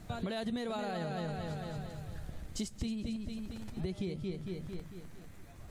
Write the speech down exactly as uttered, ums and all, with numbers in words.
बड़े अजमेर वाला आया चिश्ती देखिए